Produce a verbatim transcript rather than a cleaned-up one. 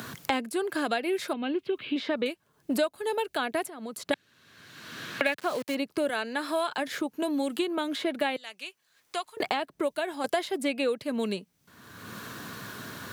একজন খাবারের সমালোচক হিসাবে, যখন আমার কাঁটা চামচটা রাখা অতিরিক্ত রান্না হওয়া আর শুকনো মুরগির মাংসের গায়ে লাগে, তখন এক প্রকার হতাশা জেগে ওঠে মনে।